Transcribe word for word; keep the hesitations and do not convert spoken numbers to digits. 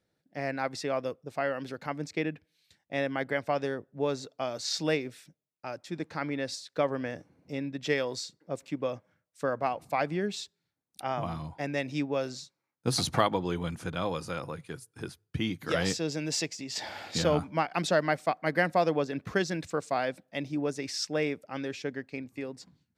and obviously all the, the firearms were confiscated. And my grandfather was a slave uh, to the communist government in the jails of Cuba for about five years. Um, wow. And then he was... This is probably when Fidel was at like his, his peak, right? Yes, it was in the sixties. Yeah. So my, I'm sorry, my fa- my grandfather was imprisoned for five, and he was a slave on their sugarcane fields